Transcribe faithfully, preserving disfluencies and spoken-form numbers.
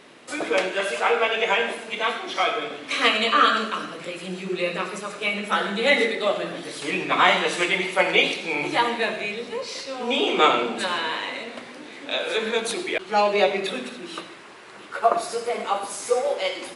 Büchern, dass ich all meine geheimsten Gedanken schreibe. Keine Ahnung, aber Gräfin Julia darf es auf keinen Fall in die Hände bekommen. Das will, nein, das würde mich vernichten. Ja, wer will das schon? Niemand. Nein. Äh, hör zu, Bea. Ich glaube, er betrügt mich. Wie kommst du denn auf so etwas?